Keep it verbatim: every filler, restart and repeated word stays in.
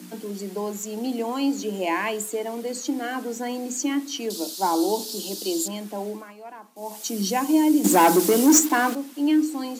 duzentos e doze milhões de reais serão destinados à iniciativa, valor que representa o maior aporte já realizado pelo Estado em ações